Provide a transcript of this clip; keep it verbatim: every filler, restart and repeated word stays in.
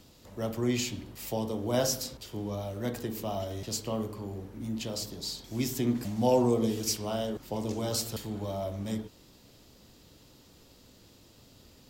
reparation for the West to uh, rectify historical injustice. We think morally it's right for the West to uh, make